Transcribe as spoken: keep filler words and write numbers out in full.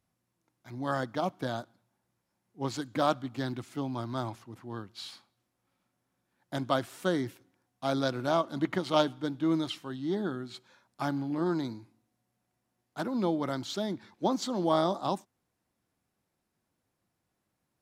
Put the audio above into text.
And where I got that was that God began to fill my mouth with words. And by faith, I let it out. And because I've been doing this for years, I'm learning. I don't know what I'm saying. Once in a while, I'll